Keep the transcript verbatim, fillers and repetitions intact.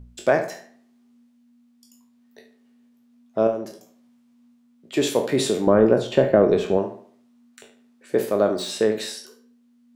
respect. And just for peace of mind, let's check out this one. fifth, eleventh, sixth,